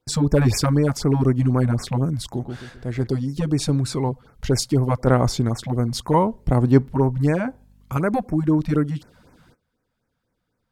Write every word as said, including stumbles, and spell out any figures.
jsou tady sami a celou rodinu mají na Slovensku. Takže to dítě by se muselo přestěhovat teda asi na Slovensko, pravděpodobně, anebo půjdou ty rodiče